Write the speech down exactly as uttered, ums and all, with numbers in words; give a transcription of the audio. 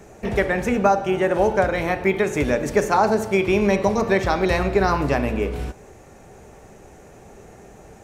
Captaincy की बात की जाए तो वो कर रहे हैं पीटर सीलर। इसके साथ इसकी टीम में कौन कौन प्लेयर शामिल हैं उनके नाम हम जानेंगे।